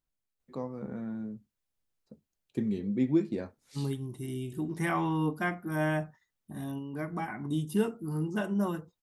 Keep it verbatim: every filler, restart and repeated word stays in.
Có uh, kinh nghiệm bí quyết gì không? Mình thì cũng theo các uh, các bạn đi trước hướng dẫn thôi.